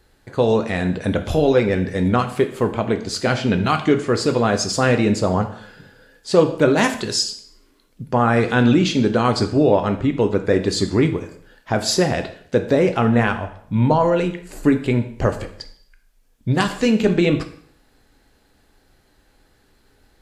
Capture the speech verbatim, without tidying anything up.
and, and appalling and, and not fit for public discussion and not good for a civilized society and so on. So the leftists, by unleashing the dogs of war on people that they disagree with, have said that they are now morally freaking perfect. Nothing can be improved.